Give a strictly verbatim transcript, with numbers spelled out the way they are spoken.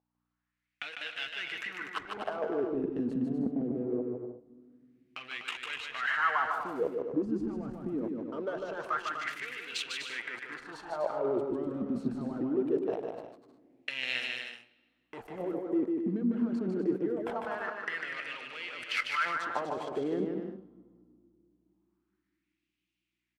I, I, I think if you would call out is more of a question or how I feel. This is how I feel. I'm not sure if I should be feeling this way because this is how I was brought up. This is how I look at that. And if you would, if, remember how I said if you're coming at it in a, in a way of trying to understand.